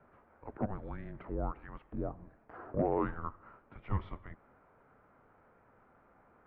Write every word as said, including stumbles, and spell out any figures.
I'll probably lean toward he was born prior to Josephine.